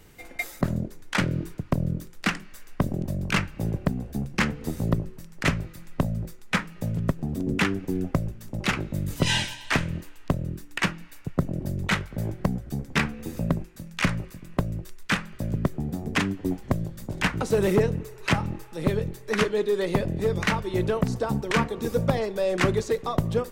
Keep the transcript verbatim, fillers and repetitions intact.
I said the hip hop, the hip it, the hip it to the hip hip hop, you don't stop the rockin' to the bang bang boogie. Say up jump